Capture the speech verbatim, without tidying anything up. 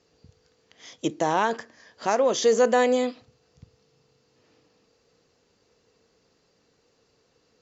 Итак, хорошее задание.